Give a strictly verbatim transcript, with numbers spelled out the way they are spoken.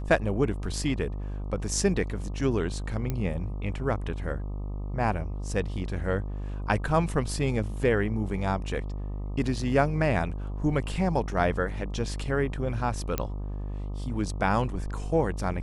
Fetnah would have proceeded, but the syndic of the jewelers, coming in, interrupted her. "Madam," said he to her, "I come from seeing a very moving object. It is a young man whom a camel driver had just carried to an hospital. He was bound with cords on a